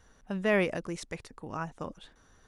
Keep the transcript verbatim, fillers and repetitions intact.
A very ugly spectacle, I thought.